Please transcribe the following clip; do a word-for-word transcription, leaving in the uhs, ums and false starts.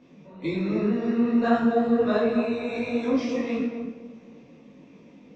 إنه من يشرك